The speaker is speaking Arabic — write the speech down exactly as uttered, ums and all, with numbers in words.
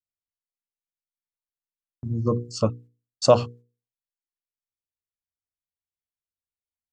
بالضبط صح، صح.